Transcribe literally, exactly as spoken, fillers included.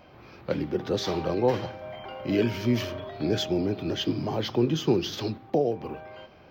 a libertação de Angola. E eles vivem, nesse momento, nas más condições, são pobres.